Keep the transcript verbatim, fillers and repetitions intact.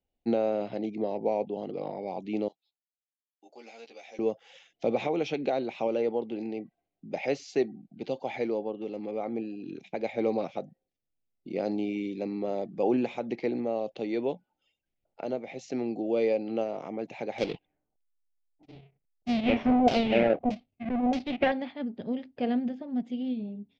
إحنا هنيجي مع بعض وهنبقى مع بعضينا وكل حاجة تبقى حلوة. فباحاول أشجّع اللي حواليّا برضه، لإني باحس بطاقة حلوة برضه لمّا باعمل حاجة حلوة مع حد. يعني لمّا باقول لحد كلمة طيبة، أنا باحس من جوايا إن أنا عملت حاجة حلوة. بس حلو أوي. آآ طب بمناسبة بقى إن إحنا بنقول الكلام ده، طب ما تيجي